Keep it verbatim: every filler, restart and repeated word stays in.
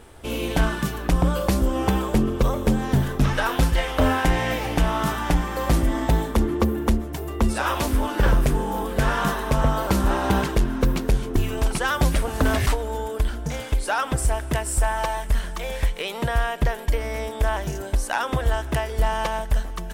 Saka, ina tantenga, yo samu laka laka.